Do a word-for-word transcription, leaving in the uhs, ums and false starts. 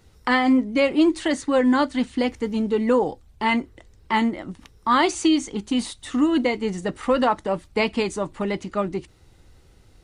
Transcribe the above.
and their interests were not reflected in the law. And, and ISIS, it is true that it is the product of decades of political dictatorship.